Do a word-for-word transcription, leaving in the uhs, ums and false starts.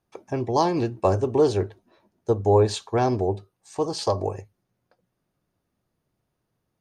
and blinded by the blizzard, the boy scrambled for the subway.